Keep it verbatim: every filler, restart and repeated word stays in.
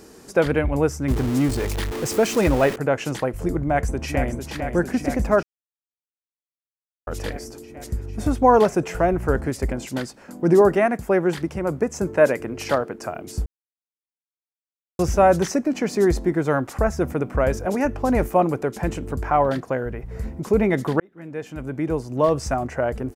It's evident when listening to music, especially in light productions like Fleetwood Mac's The Chain, where acoustic guitar our taste. This was more or less a trend for acoustic instruments, where the organic flavors became a bit synthetic and sharp at times. Aside, the Signature Series speakers are impressive for the price, and we had plenty of fun with their penchant for power and clarity, including a great rendition of the Beatles' Love soundtrack in